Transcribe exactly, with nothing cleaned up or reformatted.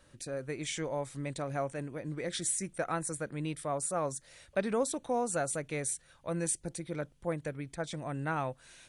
Uh, the issue of mental health, and when we actually seek the answers that we need for ourselves. But it also calls us, I guess, on this particular point that we're touching on now,